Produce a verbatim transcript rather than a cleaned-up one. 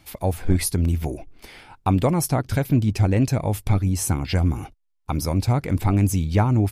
auf höchstem Niveau. Am Donnerstag treffen die Talente auf Paris Saint-Germain. Am Sonntag empfangen sie Jarno